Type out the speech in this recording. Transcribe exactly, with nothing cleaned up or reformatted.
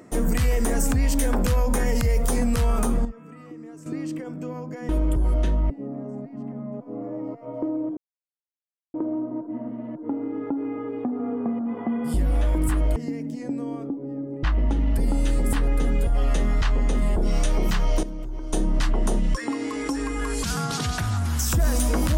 Время слишком долгое кино. Время слишком долгое. Я где-то кино. Ты где-то там.